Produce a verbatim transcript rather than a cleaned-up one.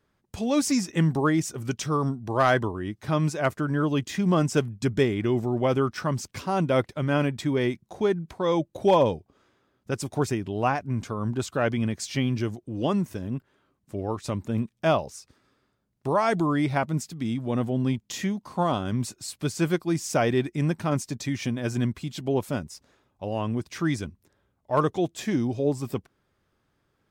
Pelosi's embrace of the term bribery comes after nearly two months of debate over whether Trump's conduct amounted to a quid pro quo. That's, of course, a Latin term describing an exchange of one thing for something else. Bribery happens to be one of only two crimes specifically cited in the Constitution as an impeachable offense, along with treason. Article two holds that the